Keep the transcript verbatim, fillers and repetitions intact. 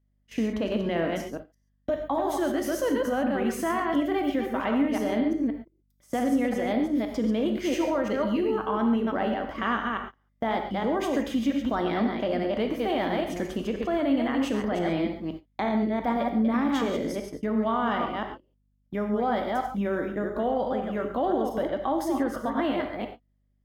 sure you're taking notes. But also, this is a good reset, even if you're five years in, seven years in, to make sure that you are on the right path, that your strategic plan, I am a big fan of strategic planning and action planning, and that it matches your why, your what, your your goal, like your goals, but also your client.